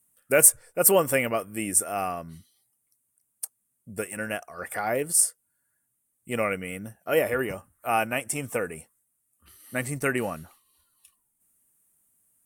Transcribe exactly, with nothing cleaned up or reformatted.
That's that's one thing about these um the Internet Archives. You know what I mean? Oh yeah, here we go. Uh, nineteen thirty, nineteen thirty-one.